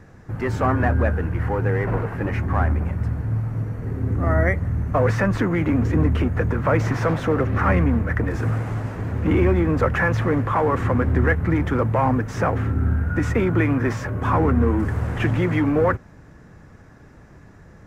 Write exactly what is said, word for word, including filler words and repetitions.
Disarm that weapon before they're able to finish priming it. Alright. Our sensor readings indicate that the device is some sort of priming mechanism. The aliens are transferring power from it directly to the bomb itself. Disabling this power node should give you more